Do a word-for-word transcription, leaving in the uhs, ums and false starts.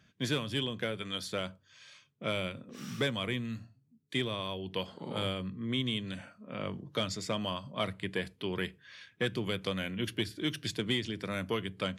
niin se on silloin käytännössä äh, Bemarin tila-auto, oh. äh, Minin äh, kanssa sama arkkitehtuuri, etuvetoinen, yksi pilkku viisi litrainen poikittain